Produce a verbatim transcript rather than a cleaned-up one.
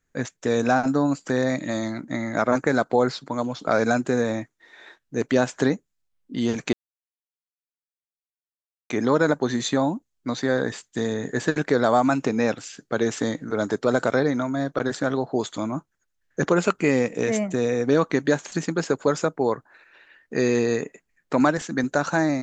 este, Landon esté en, en arranque de la pole, supongamos, adelante de, de Piastri, y el que, que logra la posición, no sé, este, es el que la va a mantener, se parece, durante toda la carrera, y no me parece algo justo, ¿no? Es por eso que Sí, este, veo que Piastri siempre se esfuerza por eh, tomar esa ventaja